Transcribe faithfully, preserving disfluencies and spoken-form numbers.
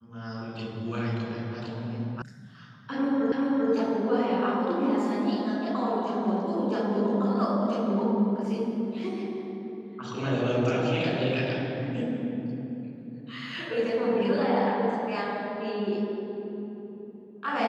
Nge-ngeluncur buah itu kan atau gimana? Aduh aduh rujak buah ya, aku tuh biasanya ingatnya kalau rujak buah tuh rujak jeruk, Kakak tahu rujak jeruk nggak sih? Aku nggak baru tahu nih, Kak, dari Kakak. Rujak buah begitu kayak rujak yang di apa ya